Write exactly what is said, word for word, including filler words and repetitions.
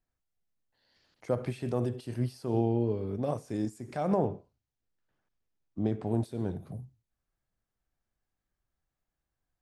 Tu vas pêcher dans des petits ruisseaux. euh, non, c'est c'est canon. Mais pour une semaine, quoi.